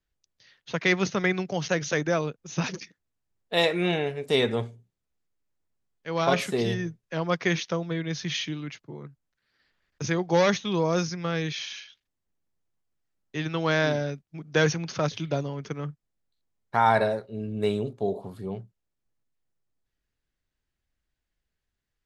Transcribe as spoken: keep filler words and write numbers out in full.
Só que aí você também não consegue sair dela, sabe? É, hum, entendo. Eu Pode acho ser. que é uma questão meio nesse estilo, tipo. Assim, eu gosto do Ozzy, mas ele não é. Deve ser muito fácil de lidar, não, entendeu? Cara, nem um pouco, viu?